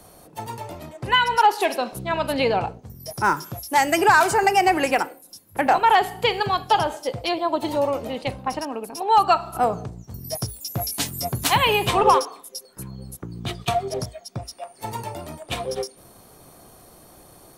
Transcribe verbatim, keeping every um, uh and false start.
എന്നാ അമ്മ റെസ്റ്റ് എടുത്തോ, ഞാൻ മൊത്തം ചെയ്തോളാം. ആ എന്തെങ്കിലും ആവശ്യം ഉണ്ടെങ്കിൽ എന്നെ വിളിക്കണം കേട്ടോ. അമ്മ റെസ്റ്റ്, ഇന്ന് മൊത്തം റെസ്റ്റ്. അയ്യോ ഞാൻ കൊച്ചിന് ചോറ് ഭക്ഷണം കൊടുക്കണം. അമ്മ നോക്കോ. ഓ ഏ സ്കൂൾ പോവാം.